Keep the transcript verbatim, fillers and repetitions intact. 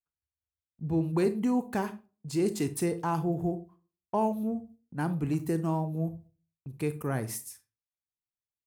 bụ mgbe ndị ụka ji echeta ahụhụ, ọnwụ na mbilite n'ọnwụ nke Kraịst.